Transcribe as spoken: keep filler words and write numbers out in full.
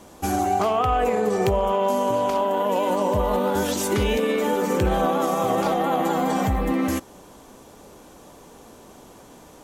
Are you washed in the blood?